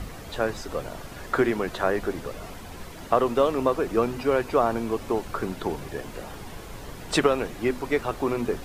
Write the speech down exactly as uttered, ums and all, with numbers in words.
잘 쓰거나 그림을 잘 그리거나 아름다운 음악을 연주할 줄 아는 것도 큰 도움이 된다. 집안을 예쁘게 가꾸는 데